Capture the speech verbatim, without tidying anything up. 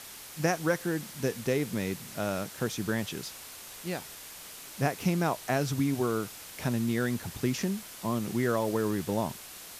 that record that Dave made, uh, Curse You Branches. Yeah. That came out as we were kind of nearing completion on We Are All Where We Belong.